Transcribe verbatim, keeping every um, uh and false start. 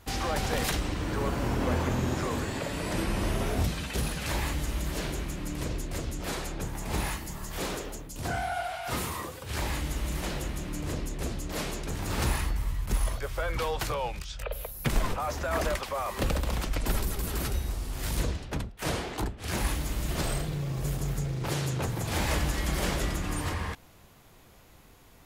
Defend all zones. Hostiles have the bomb.